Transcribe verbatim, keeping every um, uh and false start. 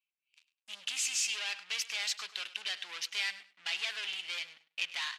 Inkisizioak beste asko torturatu ostean, Valladoliden eta